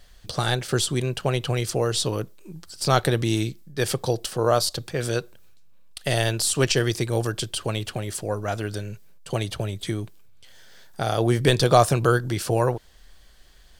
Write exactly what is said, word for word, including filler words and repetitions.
planned for Sweden twenty twenty-four, so it, it's not going to be difficult for us to pivot and switch everything over to twenty twenty-four rather than twenty twenty-two. Uh, we've been to Gothenburg before.